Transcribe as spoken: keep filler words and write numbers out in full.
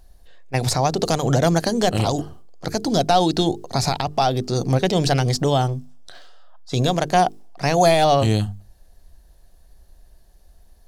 naik pesawat tuh tekanan udara mereka nggak hmm. tahu. Mereka tuh nggak tahu itu rasa apa gitu. Mereka cuma bisa nangis doang. Sehingga mereka rewel. Iya.